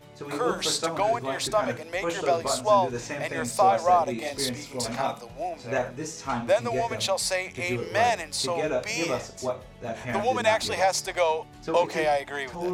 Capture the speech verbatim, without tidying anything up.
So curse to go into your stomach and make your belly swell and your thigh rot, again speaking to kind of the womb there. Then the woman shall say amen, and so be it. The woman actually has to go, okay, I agree with it.